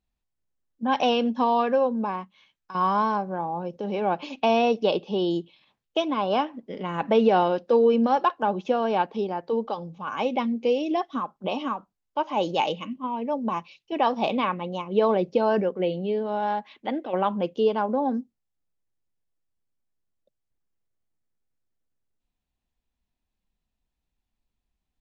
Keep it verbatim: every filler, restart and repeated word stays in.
Nó êm thôi đúng không bà? À rồi tôi hiểu rồi. Ê vậy thì cái này á là bây giờ tôi mới bắt đầu chơi à, thì là tôi cần phải đăng ký lớp học để học, có thầy dạy hẳn hoi đúng không bà? Chứ đâu thể nào mà nhào vô là chơi được liền như ờ, đánh cầu lông này kia đâu đúng không?